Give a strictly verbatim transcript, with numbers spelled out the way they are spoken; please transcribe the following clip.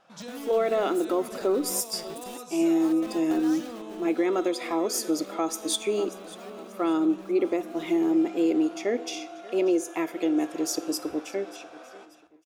Florida on the Gulf Coast, and um, my grandmother's house was across the street from Greater Bethlehem A M E Church. A M E is African Methodist Episcopal Church.